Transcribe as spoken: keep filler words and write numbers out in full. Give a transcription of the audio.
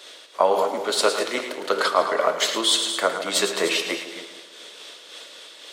Auch über Satellit oder Kabelanschluss kann diese Technik